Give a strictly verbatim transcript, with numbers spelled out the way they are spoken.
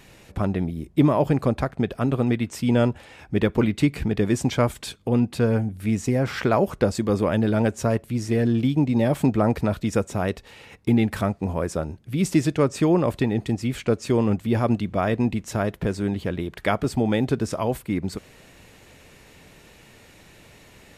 Pandemie. Immer auch in Kontakt mit anderen Medizinern, mit der Politik, mit der Wissenschaft. Und äh, wie sehr schlaucht das über so eine lange Zeit? Wie sehr liegen die Nerven blank nach dieser Zeit in den Krankenhäusern? Wie ist die Situation auf den Intensivstationen und wie haben die beiden die Zeit persönlich erlebt? Gab es Momente des Aufgebens?